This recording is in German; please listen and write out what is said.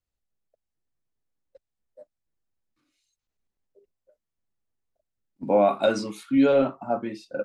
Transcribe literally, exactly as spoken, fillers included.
Boah, also früher habe ich äh,